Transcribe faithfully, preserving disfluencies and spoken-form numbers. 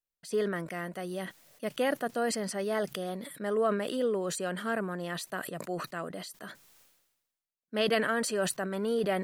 silmänkääntäjiä, ja kerta toisensa jälkeen me luomme illuusion harmoniasta ja puhtaudesta. Meidän ansiostamme niiden,